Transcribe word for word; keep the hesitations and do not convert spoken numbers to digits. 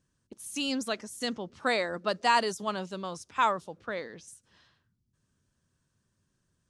It seems like a simple prayer, but that is one of the most powerful prayers.